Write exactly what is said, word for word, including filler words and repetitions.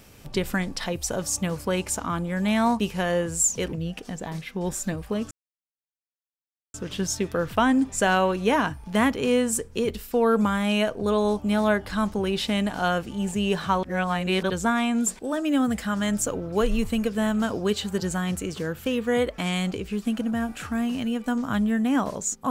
different types of snowflakes on your nail because it's unique as actual snowflakes, which is super fun. So yeah, that is it for my little nail art compilation of easy holiday designs. Let me know in the comments what you think of them, which of the designs is your favorite, and if you're thinking about trying any of them on your nails.